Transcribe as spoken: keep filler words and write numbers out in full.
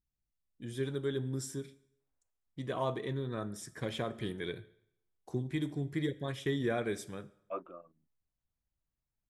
Üzerine böyle mısır. Bir de abi en önemlisi kaşar peyniri. Kumpiri kumpir yapan şey ya resmen. Aga.